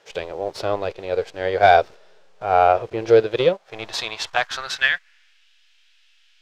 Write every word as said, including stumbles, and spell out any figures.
Interesting. It won't sound like any other snare you have. I uh, hope you enjoyed the video. If you need to see any specs on the snare,